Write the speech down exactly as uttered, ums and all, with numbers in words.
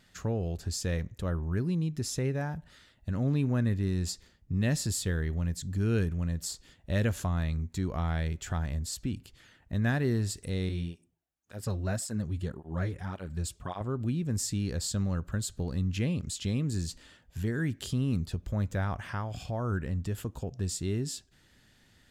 control to say, do I really need to say that? And only when it is necessary, when it's good, when it's edifying, do I try and speak. And that is a that's a lesson that we get right out of this proverb. We even see a similar principle in James. James is very keen to point out how hard and difficult this is